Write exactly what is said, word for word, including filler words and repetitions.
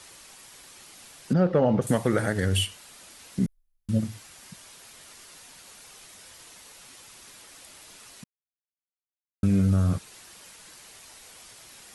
لا طبعا بسمع كل حاجة يا باشا.